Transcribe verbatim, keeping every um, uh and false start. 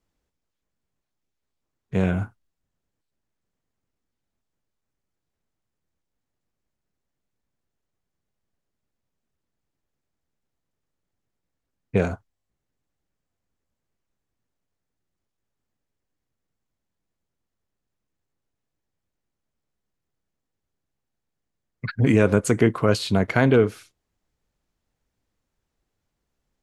Yeah. Yeah. Yeah, that's a good question. I kind of